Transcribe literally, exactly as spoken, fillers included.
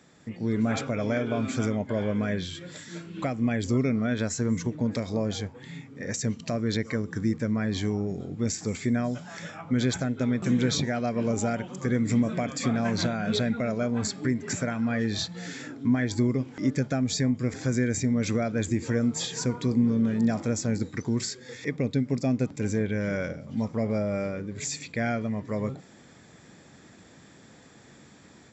incluir mais paralelo, vamos fazer uma prova mais, um bocado mais dura, não é? Já sabemos que o contrarrelógio é sempre talvez aquele que dita mais o, o vencedor final, mas este ano também temos a chegada a Balazar, que teremos uma parte final já, já em paralelo, um sprint que será mais, mais duro, e tentamos sempre fazer assim umas jogadas diferentes, sobretudo no, em alterações de percurso. E pronto, o importante é trazer uh, uma prova diversificada, uma prova